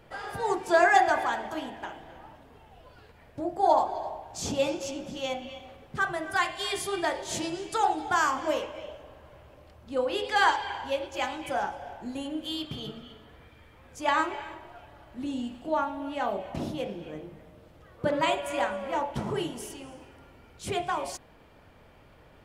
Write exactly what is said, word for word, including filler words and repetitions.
负责任的反对党。不过前几天他们在义顺的群众大会，有一个演讲者林依萍讲李光耀骗人，本来讲要退休，却到